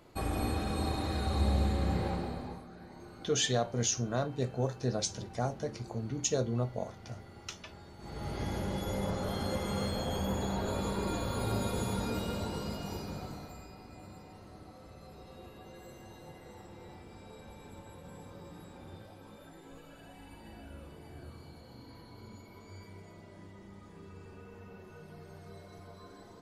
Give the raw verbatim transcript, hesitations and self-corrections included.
Si apre su un'ampia corte lastricata che conduce ad una porta.